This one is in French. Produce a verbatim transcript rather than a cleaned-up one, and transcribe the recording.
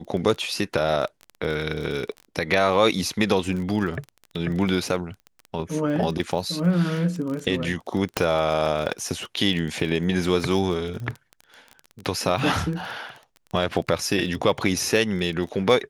au combat, tu sais, t'as euh, t'as Gaara, il se met dans une boule, dans une boule de sable en, Ouais, en défense. ouais, ouais, ouais, c'est vrai, c'est Et vrai. du coup, t'as Sasuke, il lui fait les mille oiseaux euh, dans Pour sa. percer. Ouais, pour percer. Et du coup, après, il saigne, mais le combat,